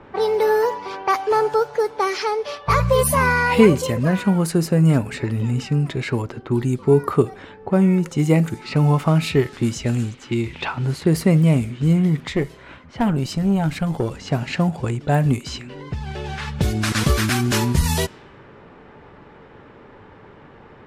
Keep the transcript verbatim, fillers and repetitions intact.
嘿，简单生活碎碎念，我是林林星，这是我的独立播客，关于极简主义生活方式、旅行以及日常的碎碎念语音日志，像旅行一样生活，像生活一般旅行。